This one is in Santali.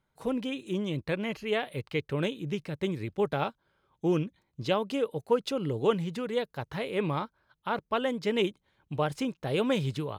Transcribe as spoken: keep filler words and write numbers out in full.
ᱠᱷᱚᱱ ᱜᱮ ᱤᱧ ᱤᱱᱴᱟᱨᱱᱮᱴ ᱨᱮᱭᱟᱜ ᱮᱴᱠᱮᱴᱚᱬᱮ ᱤᱫᱤ ᱠᱟᱛᱮᱧ ᱨᱤᱯᱳᱴᱟ ᱩᱱ ᱡᱟᱣᱜᱮ ᱚᱠᱚᱭ ᱪᱚ ᱞᱚᱜᱚᱱ ᱦᱤᱡᱩᱜ ᱨᱮᱭᱟᱜ ᱠᱟᱛᱷᱟᱭ ᱮᱢᱟ ᱟᱨ ᱯᱟᱞᱮᱱ ᱡᱟᱹᱱᱤᱡ ᱵᱟᱹᱨᱥᱤᱧ ᱛᱟᱭᱚᱢᱮ ᱦᱤᱡᱩᱜᱼᱟ ᱾